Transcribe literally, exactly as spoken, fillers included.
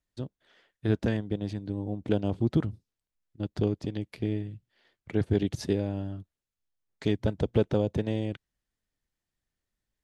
Eso, eso también viene siendo un plan a futuro. No todo tiene que referirse a qué tanta plata va a tener,